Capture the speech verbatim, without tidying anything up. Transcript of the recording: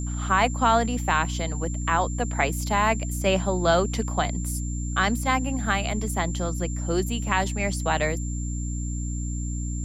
High-quality fashion without the price tag. Say hello to Quince. I'm snagging high-end essentials like cozy cashmere sweaters,